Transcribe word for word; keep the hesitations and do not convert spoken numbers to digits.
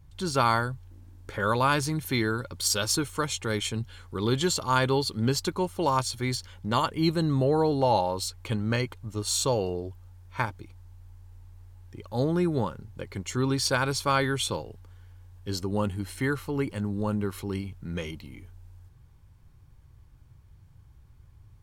desire, paralyzing fear, obsessive frustration, religious idols, mystical philosophies, not even moral laws can make the soul happy. The only one that can truly satisfy your soul is the one who fearfully and wonderfully made you.